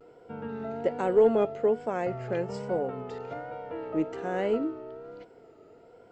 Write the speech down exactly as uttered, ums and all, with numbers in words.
The aroma profile transformed with time.